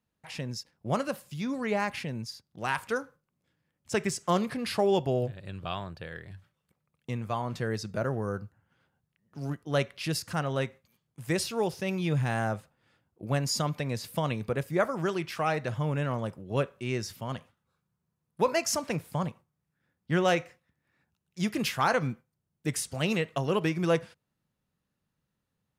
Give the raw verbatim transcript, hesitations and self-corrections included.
reactions, one of the few reactions, laughter. It's like this uncontrollable. Yeah, involuntary. Involuntary is a better word. Re like just kind of like visceral thing you have when something is funny. But if you ever really tried to hone in on like, what is funny? What makes something funny? You're like, you can try to explain it a little bit. You can be like,